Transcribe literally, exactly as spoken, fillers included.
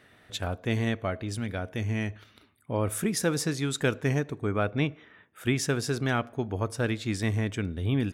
चाहते हैं, पार्टीज़ में गाते हैं और फ्री सर्विसेज यूज़ करते हैं तो कोई बात नहीं। फ्री सर्विसेज में आपको बहुत सारी चीज़ें हैं जो नहीं मिलती